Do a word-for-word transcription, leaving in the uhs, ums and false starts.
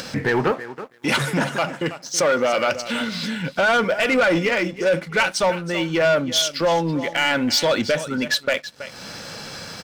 Build up. Yeah, no, sorry about that. Um, anyway, yeah, uh, congrats on the um, strong and slightly better than expected